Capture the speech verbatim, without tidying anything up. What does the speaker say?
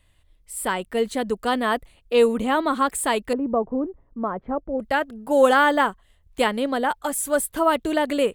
सायकलच्या दुकानात एवढ्या महाग सायकली बघून माझ्या पोटात गोळा आला. त्याने मला अस्वस्थ वाटू लागले.